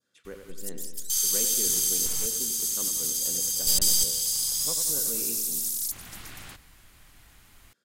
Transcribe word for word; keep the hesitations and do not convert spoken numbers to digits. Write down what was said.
to represent the ratio between a person's circumference and its diameter, approximately equals